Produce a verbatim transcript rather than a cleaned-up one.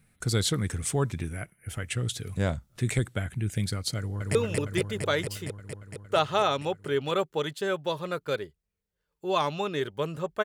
because I certainly could afford to do that if I chose to. Yeah. To kick back and do things outside of work. ମୁଦିଟି ପାଇଛି ତାହା ଆମ ପ୍ରେମର ପରିଚୟ ବହନ କରେ ଓ ଆମ ନିର୍ବନ୍ଧ ପାଇଁ